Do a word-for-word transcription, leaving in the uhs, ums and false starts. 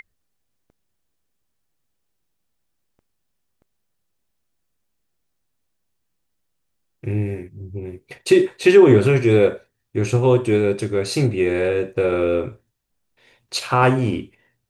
嗯嗯嗯，其实其实我有时候觉得，有时候觉得这个性别的差异，